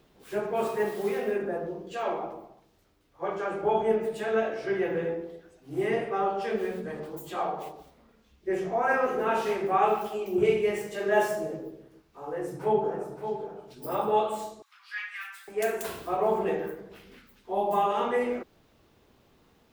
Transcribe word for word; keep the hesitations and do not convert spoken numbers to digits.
że postępujemy według ciała. Chociaż bowiem w ciele żyjemy, nie walczymy według ciała. Gdyż oręż naszej walki nie jest cielesny, ale z Boga, z Boga. Ma moc ruszenia twierdz warownych. Obalamy